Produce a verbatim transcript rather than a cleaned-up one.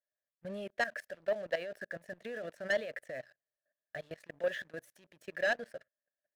Мне и так с трудом удается концентрироваться на лекциях. А если больше двадцати пяти градусов?